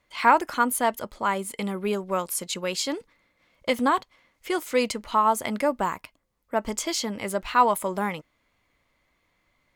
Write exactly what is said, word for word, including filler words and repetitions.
how the concept applies in a real-world situation? If not, feel free to pause and go back. Repetition is a powerful learning.